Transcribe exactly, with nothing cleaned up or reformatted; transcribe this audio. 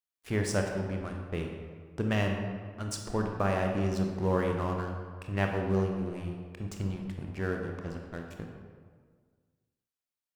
Fear such will be my fate. The man, unsupported by ideas of glory and honor, can never willingly continue to endure their present hardship.